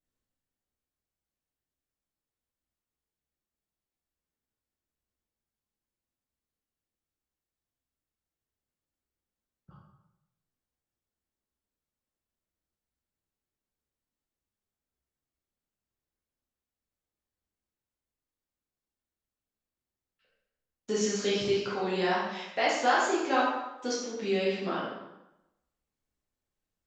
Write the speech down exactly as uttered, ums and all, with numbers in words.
Das ist richtig cool, ja. Weißt was? Ich glaube, das probiere ich mal.